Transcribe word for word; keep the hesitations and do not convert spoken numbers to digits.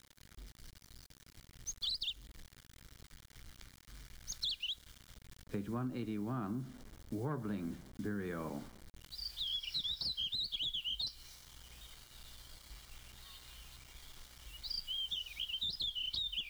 Page one eighty-one, warbling vireo.